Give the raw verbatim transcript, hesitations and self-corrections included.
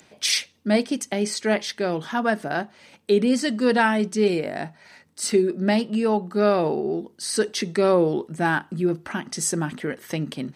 Make it a stretch goal. However, it is a good idea to make your goal such a goal that you have practiced some accurate thinking.